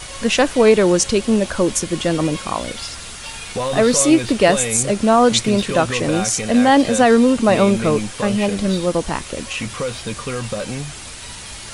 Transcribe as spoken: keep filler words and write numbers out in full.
The chef-waiter was taking the coats of the gentlemen callers. I received the guests, playing, acknowledged the introductions, and, and then, as I removed my own coat, I handed him the little package. You press the clear button.